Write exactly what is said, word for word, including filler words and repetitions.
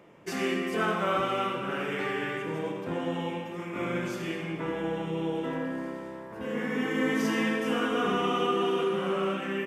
십자가 나의 고통 품으신 곳, 그 십자가